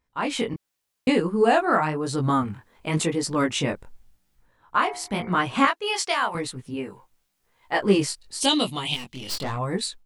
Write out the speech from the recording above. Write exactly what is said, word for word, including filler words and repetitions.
"I shouldn't do whoever I was among," answered his lordship. "I've spent my happiest hours with you. At least, some of my happiest hours."